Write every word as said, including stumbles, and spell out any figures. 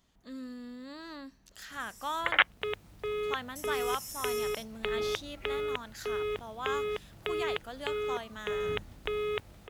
อืมค่ะก็พลอยมั่นใจว่าพลอยเนี่ยเป็นมืออาชีพแน่นอนค่ะเพราะว่าผู้ใหญ่ก็เลือกพลอยมา